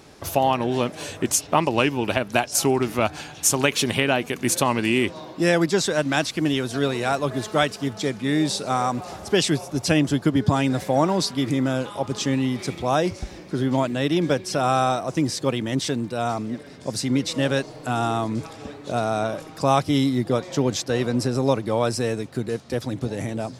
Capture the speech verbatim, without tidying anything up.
Final. It's unbelievable to have that sort of uh, selection headache at this time of the year. Yeah, we just had match committee. It was really uh, look, it was great to give Jeb Hughes, um, especially with the teams we could be playing in the finals, to give him an opportunity to play because we might need him. But uh, I think Scotty mentioned um, obviously Mitch Nevitt, um, uh, Clarkey. You've got George Stevens. There's a lot of guys there that could definitely put their hand up.